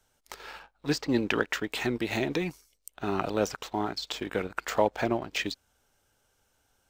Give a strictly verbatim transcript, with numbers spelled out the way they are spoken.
Listing in directory can be handy. Uh, allows the clients to go to the control panel and choose